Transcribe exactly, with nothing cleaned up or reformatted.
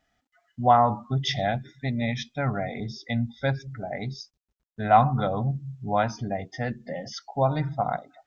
While Buchev finished the race in fifth place, Longo was later disqualified.